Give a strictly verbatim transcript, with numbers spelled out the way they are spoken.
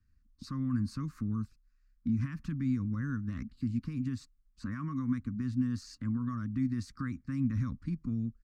so on and so forth. You have to be aware of that, because you can't just say, I'm going to go make a business and we're going to do this great thing to help people,